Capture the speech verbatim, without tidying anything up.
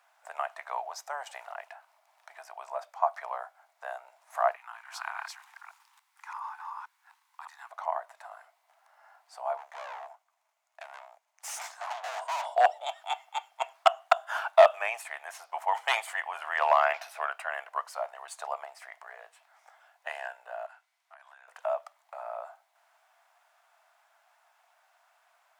the night to go was Thursday night, because it was less popular than Friday night or Saturday. God, I didn't have a car at the time. So I would go and then up Main Street, and this is before Main Street was realigned to sort of turn into Brookside, and there was still a Main Street bridge. And uh, I lived up uh,